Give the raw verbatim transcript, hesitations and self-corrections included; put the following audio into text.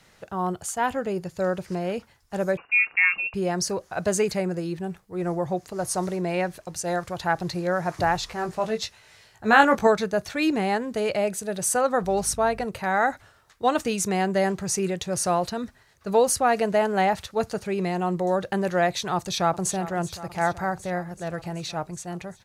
on Saturday the third of May at about p m, so a busy time of the evening. You know, we're hopeful that somebody may have observed what happened here or have dash cam footage. A man reported that three men, they exited a silver Volkswagen car. One of these men then proceeded to assault him. The Volkswagen then left with the three men on board in the direction of the shopping centre and to the car park there at Letterkenny Shopping Centre.